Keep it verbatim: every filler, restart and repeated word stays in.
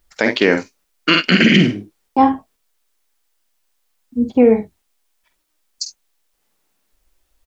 Thank you. Yeah. Thank you.